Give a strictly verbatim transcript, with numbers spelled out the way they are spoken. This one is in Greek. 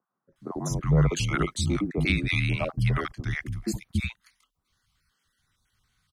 Στην προηγούμενη σου ερώτηση, η κοινότητα η ακτιβιστική